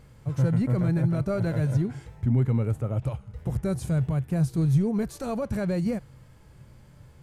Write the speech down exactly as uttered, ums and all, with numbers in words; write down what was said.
Donc, je suis habillé comme un animateur de radio. Puis moi, comme un restaurateur. Pourtant, tu fais un podcast audio, mais tu t'en vas travailler.